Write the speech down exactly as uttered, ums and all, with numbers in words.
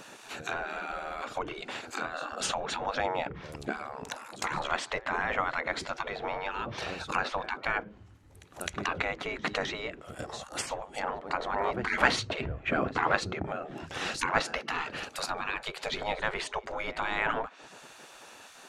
chodí. Jsou samozřejmě transvestité, že, tak jak jste tady zmínila, ale jsou také také ti, kteří jsou jenom takzvaní travesti, že jo, travesti, travestité, to znamená ti, kteří někde vystupují, to je jenom